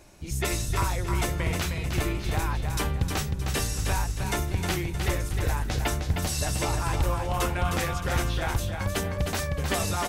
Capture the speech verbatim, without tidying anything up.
He says I remain meditation. That is the greatest plan. That's why I don't want no distraction, because I